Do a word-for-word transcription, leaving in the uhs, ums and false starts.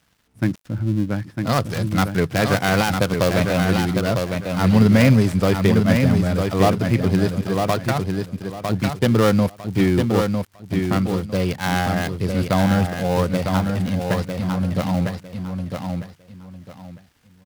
Thanks for having me back. Thanks oh, it's an absolute pleasure. Our last episode went down really, really well. And one of the main reasons I feel it went down well, a lot of the people who listen to this podcast would be similar enough to in terms of they are business owners or they have an interest in running their own